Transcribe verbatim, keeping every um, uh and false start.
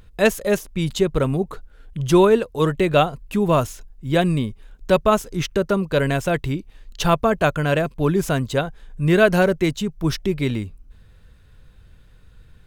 एसएसपीचे प्रमुख Joel Ortega Cuevas यांनी तपास इष्टतम करण्यासाठी छापा टाकणाऱ्या पोलिसांच्या निराधारतेची पुष्टी केली.